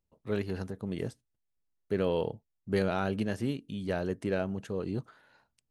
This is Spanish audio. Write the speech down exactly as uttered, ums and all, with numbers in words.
religiosa, entre comillas, pero ve a alguien así y ya le tira mucho odio.